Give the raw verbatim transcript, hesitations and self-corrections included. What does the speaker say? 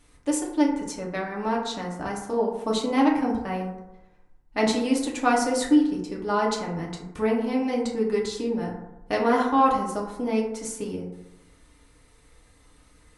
This afflicted her very much, as I saw, for she never complained, and she used to try so sweetly to oblige him and to bring him into a good humour, that my heart has often ached to see it.